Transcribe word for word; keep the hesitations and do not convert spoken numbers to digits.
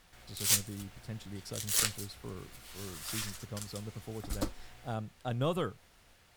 Those are going to be potentially exciting sprinters for, for seasons to come, so I'm looking forward to them. Um, another